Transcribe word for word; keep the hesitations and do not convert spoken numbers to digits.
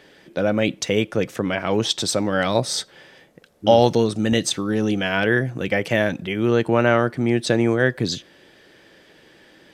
that I might take like from my house to somewhere else, mm. all those minutes really matter. Like I can't do like one hour commutes anywhere because